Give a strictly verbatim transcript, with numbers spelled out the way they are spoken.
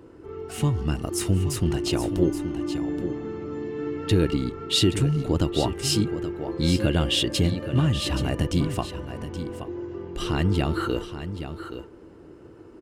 放慢了匆匆的脚步。这里是中国的广西，一个让时间慢下来的地方——盘阳河。